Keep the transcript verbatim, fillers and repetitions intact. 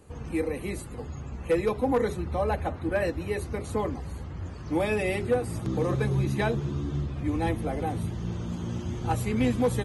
y registro, que dio como resultado la captura de diez personas, nueve de ellas por orden judicial y una en flagrancia. Asimismo, se